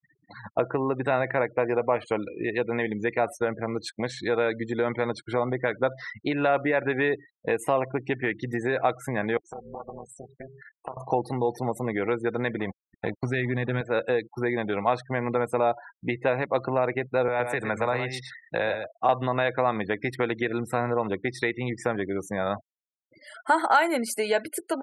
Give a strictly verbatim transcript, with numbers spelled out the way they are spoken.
akıllı bir tane karakter ya da başrol ya da ne bileyim zekası ön planda çıkmış ya da gücüyle ön plana çıkmış olan bir karakter illa bir yerde bir e, salaklık yapıyor ki dizi aksın yani. Yoksa bu adamın sırf taht koltuğunda oturmasını görürüz ya da ne bileyim e, Kuzey Güney'de mesela e, Kuzey Güney diyorum. Aşk-ı Memnu'da mesela Bihter hep akıllı hareketler verseydi mesela hiç e, Adnan'a yakalanmayacaktı. Hiç böyle gerilim sahneler olmayacaktı. Hiç reyting yükselmeyecek diyorsun yani. Ha aynen işte ya bir tık da